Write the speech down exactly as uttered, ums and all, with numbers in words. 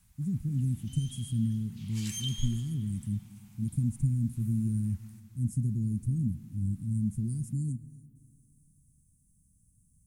It's an important game for Texas in their, their R P I ranking when it comes time for the uh, N C double A tournament. Uh, and so last night,